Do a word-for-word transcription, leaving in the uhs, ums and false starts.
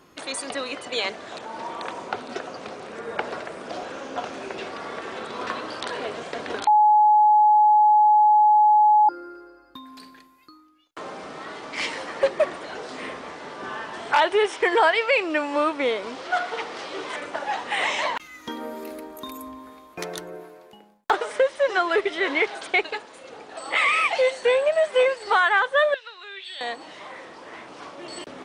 Face until we get to the end. Aldous, you're not even moving. How's this an illusion? You're staying, you're staying in the same spot. How's that an illusion?